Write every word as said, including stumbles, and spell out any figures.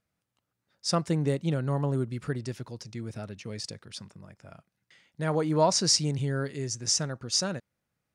Something that, you know, normally would be pretty difficult to do without a joystick or something like that. Now, what you also see in here is the center percentage.